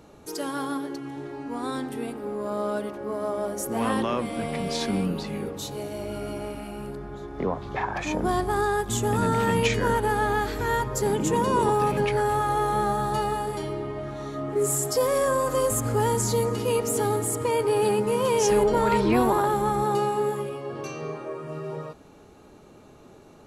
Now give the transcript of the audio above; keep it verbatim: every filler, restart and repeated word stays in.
Start wondering what it was that you want love that consumes you. You want passion well, I tried, and adventure. But I had to and draw the line. And still this question keeps on spinning in so what my do you mind. want?